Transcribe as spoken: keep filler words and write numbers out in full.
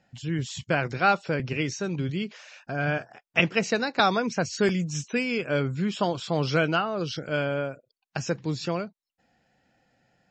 du Superdraft, Grayson Doody. Euh, impressionnant quand même sa solidité, euh, vu son, son jeune âge euh, à cette position-là.